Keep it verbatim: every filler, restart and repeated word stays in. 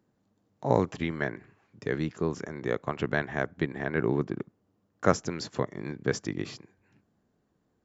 All three men, their vehicles and their contraband have been handed over to customs for investigation.